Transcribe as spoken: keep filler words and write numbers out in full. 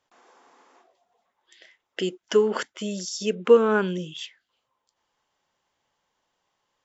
петух ты ебаный